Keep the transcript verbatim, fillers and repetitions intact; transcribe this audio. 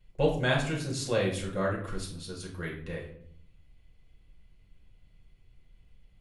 Both masters and slaves regarded Christmas as a great day.